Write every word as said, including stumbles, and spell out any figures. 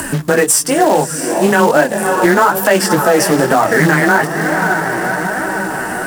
But it's still, you know, uh, you're not face to face with a doctor. You know, you're not